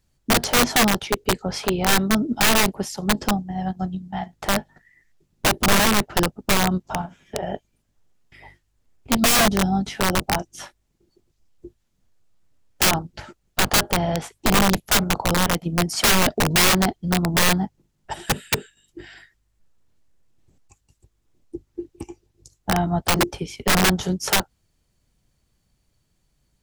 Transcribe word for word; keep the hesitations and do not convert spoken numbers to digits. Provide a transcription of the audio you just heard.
Ma ce ne sono cibi così, eh? ma- Magari in questo momento non me ne vengono in mente, e magari poi dopo lampante. Li mangio, non ci vado pazza. Tanto. Patate in ogni forma, colore, dimensione, umane, non umane. Eh, ma tantissimi, ne mangio un sacco.